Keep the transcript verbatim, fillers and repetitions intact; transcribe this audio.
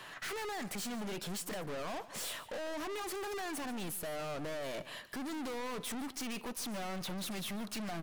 하나만 드시는 분들이 계시더라고요. 어, 한 명 생각나는 사람이 있어요. 네, 그분도 중국집이 꽂히면 점심에 중국집만